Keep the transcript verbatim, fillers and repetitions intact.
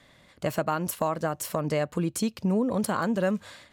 Der Verband fordert von der Politik nun unter anderem,